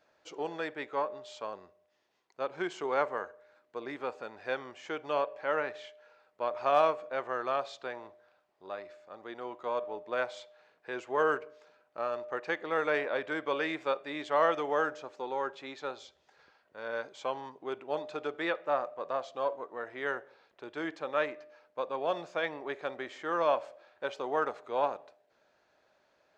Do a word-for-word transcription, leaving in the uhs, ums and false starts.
His only begotten Son, that whosoever believeth in him should not perish, but have everlasting life. And we know God will bless his word. And particularly, I do believe that these are the words of the Lord Jesus. Uh, some would want to debate that, but that's not what we're here to do tonight. But the one thing we can be sure of is the word of God.